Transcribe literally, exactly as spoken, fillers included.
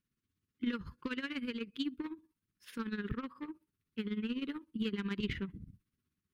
Los colores del equipo son el rojo, el negro y el amarillo.